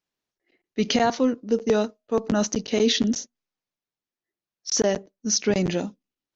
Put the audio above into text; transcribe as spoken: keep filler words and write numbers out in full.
"Be careful with your prognostications," said the stranger.